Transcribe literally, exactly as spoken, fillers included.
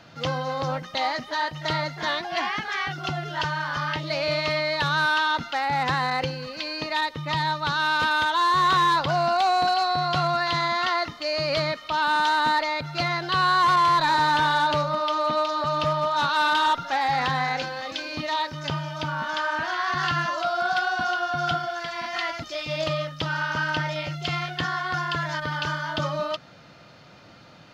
गोट सतसंग में बुला ले आप हरी रखवाला हो ऐसे पार किनारा हो आप हरी रखवाला हो ऐसे पार किनारा हो।